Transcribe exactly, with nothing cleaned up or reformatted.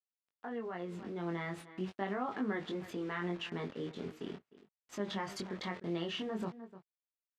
otherwise known as the Federal Emergency Management Agency, such as to protect the nation as a whole.